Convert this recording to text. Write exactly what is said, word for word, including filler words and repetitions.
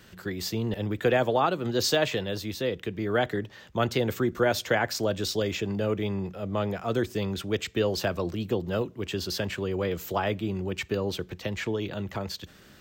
increasing, and we could have a lot of them this session. As you say, it could be a record. Montana Free Press tracks legislation noting, among other things, which bills have a legal note, which is essentially a way of flagging which bills are potentially unconstitutional.